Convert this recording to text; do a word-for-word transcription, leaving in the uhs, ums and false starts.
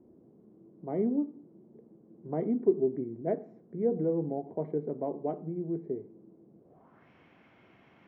My, my input will be, let's be a little more cautious about what we will say.